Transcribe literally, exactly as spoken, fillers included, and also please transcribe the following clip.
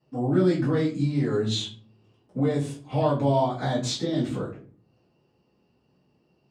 really great years with Harbaugh at Stanford.